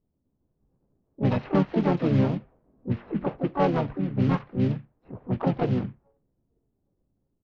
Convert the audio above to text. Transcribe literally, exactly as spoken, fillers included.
Mais la fiancée d'Antonio ne supporte pas l'emprise de Martine sur son compagnon.